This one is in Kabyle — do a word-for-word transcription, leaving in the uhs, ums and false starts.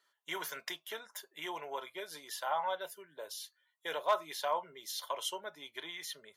Yiwet n tikkelt, yiwen n urgaz yesɛa ala tullas, irɣa ad yesɛu mmi-s, xersum ad d-yeggri yisem-is.